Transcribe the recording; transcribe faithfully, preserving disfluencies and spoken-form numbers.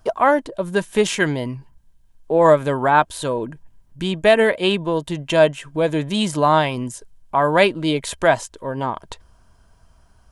The art of the fisherman, or of the rhapsode, be better able to judge whether these lines are rightly expressed or not.